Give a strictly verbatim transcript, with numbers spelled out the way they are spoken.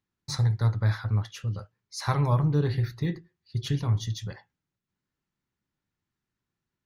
санагдаад байхаар нь очвол Саран орон дээрээ хэвтээд хичээлээ уншиж байв.